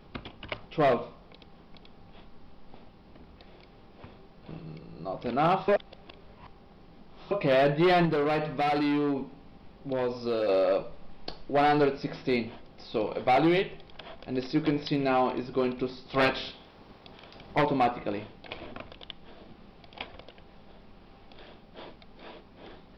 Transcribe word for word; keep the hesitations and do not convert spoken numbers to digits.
twelve. Not enough. Okay, at the end the right value was uh, one hundred sixteen. So evaluate, and as you can see now it's going to stretch automatically.